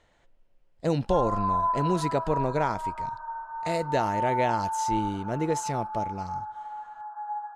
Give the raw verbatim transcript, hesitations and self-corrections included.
È un porno, è musica pornografica. Eh dai ragazzi, ma di che stiamo a parlare?